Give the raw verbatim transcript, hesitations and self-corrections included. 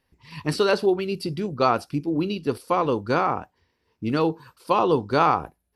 And so that's what we need to do, God's people. We need to follow God. You know, follow God.